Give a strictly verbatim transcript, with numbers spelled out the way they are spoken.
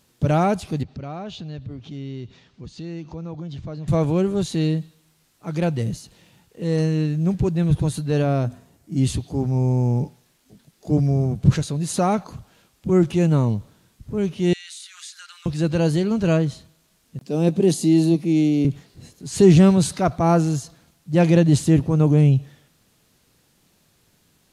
prática, de praxe, né? Porque você, quando alguém te faz um favor, você agradece. É, não podemos considerar isso como, como puxação de saco. Por que não? Porque se o cidadão não quiser trazer, ele não traz. Então é preciso que sejamos capazes de agradecer quando alguém